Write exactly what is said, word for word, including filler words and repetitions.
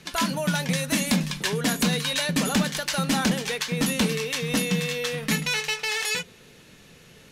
தான் முழங்குது குலசையிலே குலவச்சத்தம் தானும் கேக்குது